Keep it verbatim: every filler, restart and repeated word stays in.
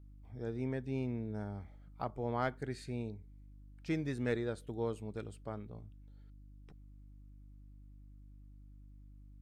Δηλαδή με την απομάκρυση τσιν της μερίδας του κόσμου τέλος πάντων